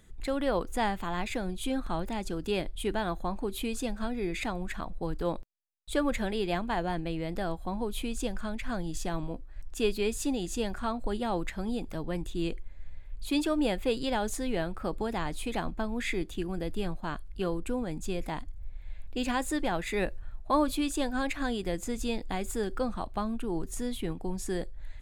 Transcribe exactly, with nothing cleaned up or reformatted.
周六，在法拉盛君豪大酒店举办了皇后区健康日上午场活动，宣布成立两百万美元的皇后区健康倡议项目，解决心理健康或药物成瘾的问题。寻求免费医疗资源可拨打区长办公室提供的电话，有中文接待。理查兹表示，皇后区健康倡议的资金来自更好帮助咨询公司，